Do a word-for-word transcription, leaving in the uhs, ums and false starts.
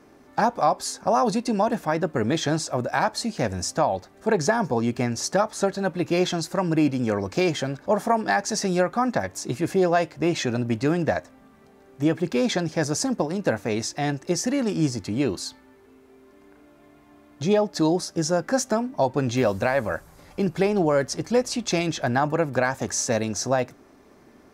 AppOps allows you to modify the permissions of the apps you have installed. For example, you can stop certain applications from reading your location or from accessing your contacts if you feel like they shouldn't be doing that. The application has a simple interface and is really easy to use. G L Tools is a custom OpenGL driver. In plain words, it lets you change a number of graphics settings like